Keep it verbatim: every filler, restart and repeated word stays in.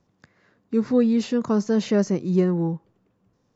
Yu Foo Yee Shoon Constance Sheares and Ian Woo